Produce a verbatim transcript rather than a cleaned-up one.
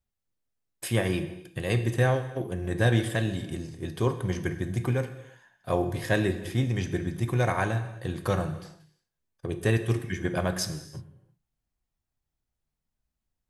في عيب، العيب بتاعه ان ده بيخلي ال- التورك مش بيربنديكولار، او بيخلي الفيلد مش بيربنديكولار على الكرنت، فبالتالي التورك مش بيبقى ماكسيمم.